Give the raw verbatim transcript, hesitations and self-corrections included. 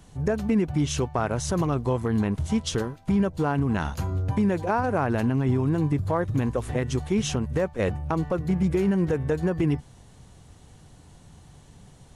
Dagbenepisyo para sa mga government teacher, pinaplano na. Pinag-aaralan na ngayon ng Department of Education, DepEd, ang pagbibigay ng dagdag na benepisyo